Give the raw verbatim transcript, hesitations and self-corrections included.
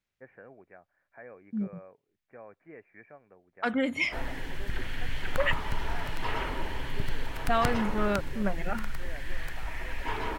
神武将，还有一个叫借徐胜的武将。啊，对对。然后你就没了。